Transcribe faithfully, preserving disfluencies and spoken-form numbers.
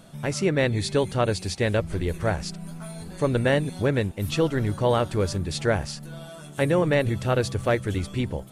I see a man who still taught us to stand up for the oppressed. From the men, women, and children who call out to us in distress. I know a man who taught us to fight for these people.